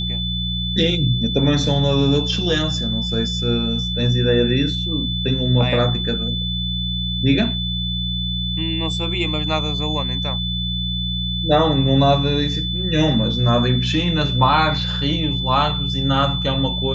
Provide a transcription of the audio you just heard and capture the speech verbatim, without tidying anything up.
Sim, eu também sou um nadador de excelência. Não sei se, se tens ideia disso. Tenho uma Ah, é? prática de. Diga? Hum, Não sabia, mas nadas aonde então? Não, não nado em sítio nenhum, mas nado em piscinas, mares, rios, lagos e nado que é uma coisa.